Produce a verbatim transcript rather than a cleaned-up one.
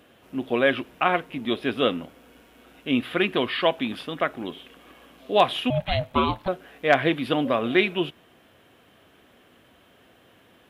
no Colégio Arquidiocesano, em frente ao shopping Santa Cruz. O assunto em pauta é a revisão da Lei dos